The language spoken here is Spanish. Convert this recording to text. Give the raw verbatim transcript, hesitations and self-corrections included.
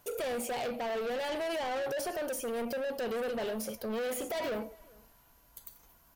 Asistencia, el pabellón ha albergado dos acontecimientos notorios del baloncesto universitario.